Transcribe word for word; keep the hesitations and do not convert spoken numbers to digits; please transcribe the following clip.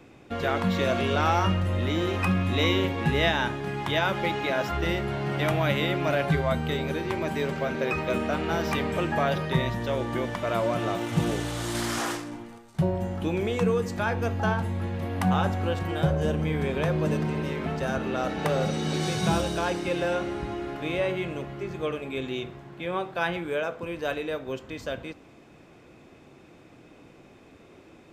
च्या अक्षर ला, ली, ले, ल्या यापैकी असते तेव्हा हे मराठी वाक्य इंग्रजीमध्ये रूपांतरित करताना सिंपल पास्ट टेन्सचा उपयोग करावा लागतो. तुम्ही रोज काय करता? हाच प्रश्न जर मी वेगळ्या पद्धतीने विचारला तर तुम्ही काल काय केलं? क्रिया ही नुकतीच घडून गेली किंवा काही वेळापूर्वी झालेल्या गोष्टीसाठी